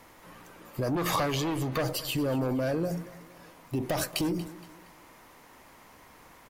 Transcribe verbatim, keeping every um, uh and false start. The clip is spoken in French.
La naufragée vaut particulièrement mal des parquets.